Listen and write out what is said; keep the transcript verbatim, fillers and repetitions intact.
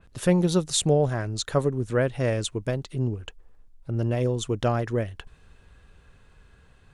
The fingers of the small hands, covered with red hairs, were bent inward, and the nails were dyed red.